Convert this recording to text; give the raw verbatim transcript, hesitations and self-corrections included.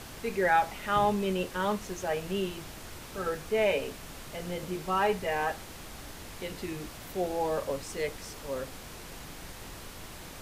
figure out how many ounces I need per day, and then divide that into four or six or